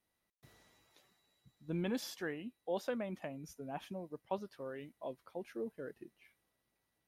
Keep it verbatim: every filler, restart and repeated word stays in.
The Ministry also maintains the National Repository of Cultural Heritage.